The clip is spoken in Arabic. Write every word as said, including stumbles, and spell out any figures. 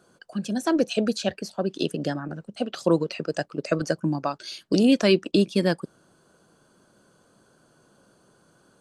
كنتِ مثلًا بتحبي تشاركي صحابِك إيه في الجامعة؟ مثلًا كنتم بتحبوا تخرجوا، تحبوا تاكلوا، تحبوا تذاكروا مع بعض؟ قولي لي طيب إيه كده كنت